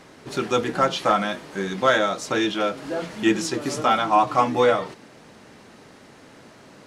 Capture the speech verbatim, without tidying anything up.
Twitter'da birkaç tane e, bayağı sayıca yedi sekiz tane Hakan Boya